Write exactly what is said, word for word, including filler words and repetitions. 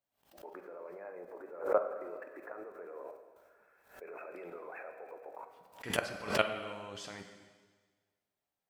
un poquito a la mañana y un poquito a la tarde, ha ido dosificando, pero, pero saliendo ya poco a poco. ¿Qué tal se portaron los sanitarios?